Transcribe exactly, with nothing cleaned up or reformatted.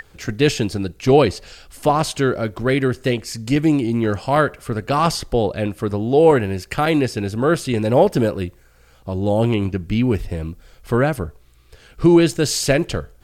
traditions and the joys. Foster a greater thanksgiving in your heart for the gospel and for the Lord and his kindness and his mercy, and then ultimately a longing to be with him forever. Who is the center